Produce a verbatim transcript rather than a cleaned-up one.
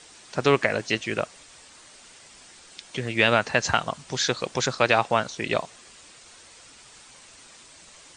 它都是改了结局的，就是原版太惨了，不适合不是合家欢，所以要。